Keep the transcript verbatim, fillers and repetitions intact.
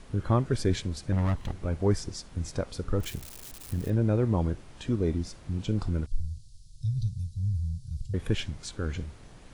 Their conversation was interrupted by voices and steps approaching, and in another moment two ladies and a gentleman appeared, evidently going home after a fishing excursion.